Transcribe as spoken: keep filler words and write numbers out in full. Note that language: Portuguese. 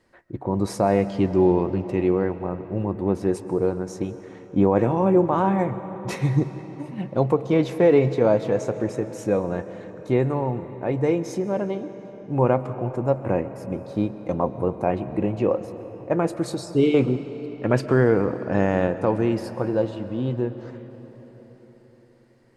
E quando sai aqui do, do interior uma, uma, duas vezes por ano, assim, e olha, olha o mar! É um pouquinho diferente, eu acho, essa percepção, né? Porque não, a ideia em si não era nem morar por conta da praia, se bem que é uma vantagem grandiosa. É mais por sossego, é mais por, é, talvez, qualidade de vida.